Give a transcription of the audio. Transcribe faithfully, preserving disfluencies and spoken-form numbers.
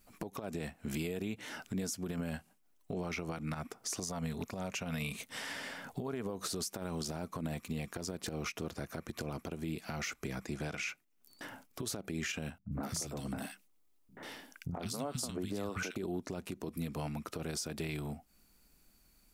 poklade viery dnes budeme uvažovať nad slzami utláčaných. Úryvok zo Starého zákona je kniha Kazateľ, štvrtá kapitola, prvý až piaty verš. Tu sa píše následovné. A znova som videl všetky útlaky pod nebom, ktoré sa dejú.